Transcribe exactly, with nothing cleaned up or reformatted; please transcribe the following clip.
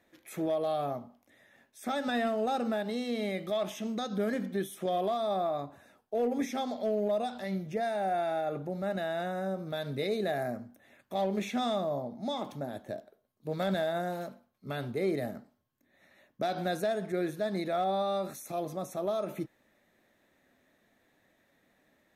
çuvala. Saymayanlar məni qarşımda dönübdür suala. Olmuşam onlara əngəl, bu mənəm, mən deyiləm. Qalmışam mat-mətəl, bu mənəm, mən deyiləm. Bədnəzər gözdən iraq, salmasalar fit.